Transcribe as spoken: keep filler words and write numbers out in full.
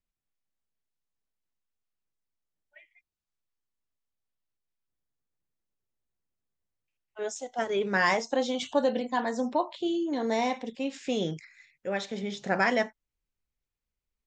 Eu separei mais para a gente poder brincar mais um pouquinho, né? Porque, enfim, eu acho que a gente trabalha